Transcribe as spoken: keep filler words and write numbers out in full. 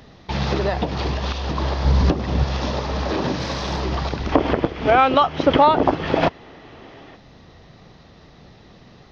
Look at that. We're on lobster pot.